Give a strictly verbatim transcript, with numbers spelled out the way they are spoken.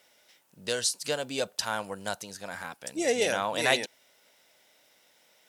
there's gonna be a time where nothing's gonna happen. Yeah, yeah. You know, and yeah, I. Yeah.